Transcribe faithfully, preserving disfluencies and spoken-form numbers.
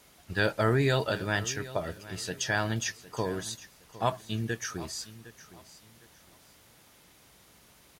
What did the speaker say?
The Aerial Adventure Park is a challenge course up in the trees.